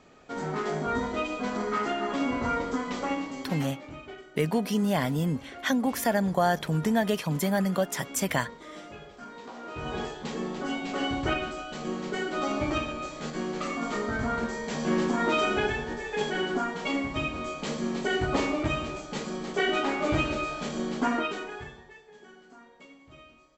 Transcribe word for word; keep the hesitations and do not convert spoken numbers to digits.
통해 외국인이 아닌 한국 사람과 동등하게 경쟁하는 것 자체가